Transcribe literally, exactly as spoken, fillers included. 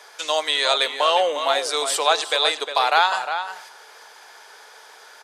Nome alemão, mas eu sou lá de Belém do Pará.